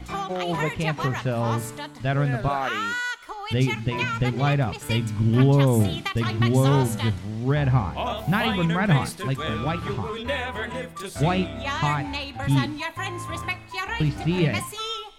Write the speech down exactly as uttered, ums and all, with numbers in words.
all the cancer cells that are in the body, they they, they light up. They glow. They glow just red hot. Not even red hot, like white hot. White hot heat. Please see it.